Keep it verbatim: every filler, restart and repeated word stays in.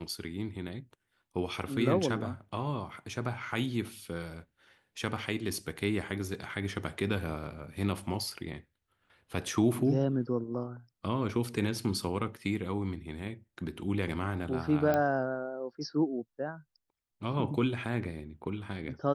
مصريين هناك. هو لا حرفيا شبه والله. اه شبه حي في شبه حي الإسباكية، حاجة زي حاجة شبه كده هنا في مصر يعني. فتشوفه. جامد والله. اه شفت ناس مصورة كتير قوي من هناك بتقول يا جماعة انا وفي بقى لا. وفي سوق وبتاع. اه كل حاجة يعني كل حاجة.